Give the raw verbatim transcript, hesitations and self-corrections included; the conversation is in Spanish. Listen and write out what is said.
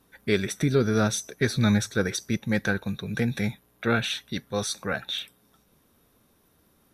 El estilo de Dust es una mezcla de speed metal contundente, thrash y post-grunge.